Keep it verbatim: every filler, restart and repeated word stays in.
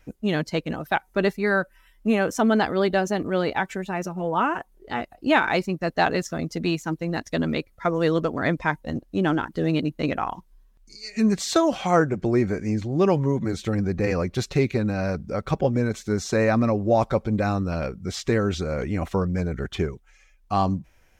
you know, take into effect. But if you're, you know, someone that really doesn't really exercise a whole lot, I, yeah, I think that that is going to be something that's going to make probably a little bit more impact than, you know, not doing anything at all. And it's so hard to believe that these little movements during the day, like just taking a, a couple of minutes to say, I'm going to walk up and down the, the stairs, uh, you know, for a minute or two. Um,